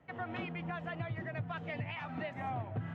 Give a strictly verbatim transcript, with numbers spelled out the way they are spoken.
For me because I know you're gonna fucking have this. Yo.